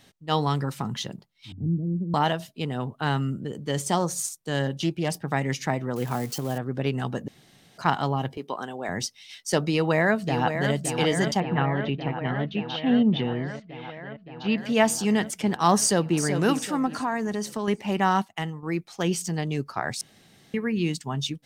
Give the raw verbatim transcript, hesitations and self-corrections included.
no longer functioned. And there was a lot of, you know, um, the, the cells, the G P S providers tried really hard to let everybody know, but caught a lot of people unawares. So be aware of that, aware that, it's, that. it is a technology. Technology changes. G P S units can also be removed from a car that is fully paid off and replaced in a new car. So be reused once you